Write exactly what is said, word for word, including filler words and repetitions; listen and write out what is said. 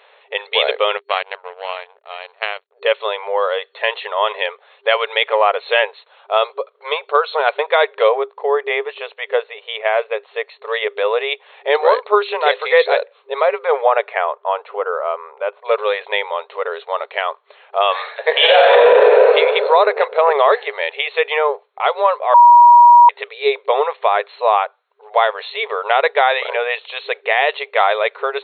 and be right. the bona fide number one uh, and have definitely more attention on him. That would make a lot of sense. Um, but me personally, I think I'd go with Corey Davis just because he has that six three ability. And right. one person, I forget, I, it might have been one account on Twitter. Um, that's literally his name on Twitter is one account. Um, he, he, he brought a compelling argument. He said, you know, I want our to be a bona fide slot wide receiver, not a guy that, you know, is just a gadget guy like Curtis